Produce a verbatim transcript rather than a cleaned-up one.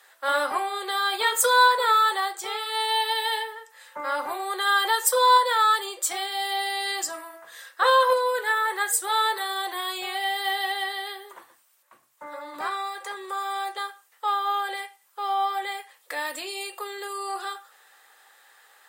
啊呼那呀做那那杰，啊呼那那做那你切中，啊呼那那做那那耶，玛达玛达，ole ole，嘎滴咕噜哈。